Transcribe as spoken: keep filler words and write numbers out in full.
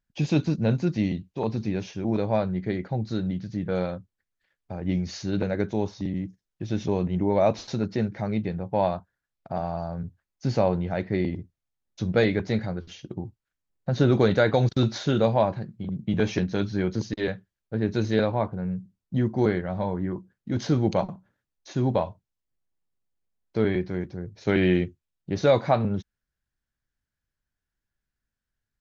就是自能自己做自己的食物的话，你可以控制你自己的啊、饮食的那个作息。就是说，你如果要吃的健康一点的话，啊、至少你还可以准备一个健康的食物。但是如果你在公司吃的话，它你你的选择只有这些，而且这些的话可能又贵，然后又又吃不饱，吃不饱。对对对，所以也是要看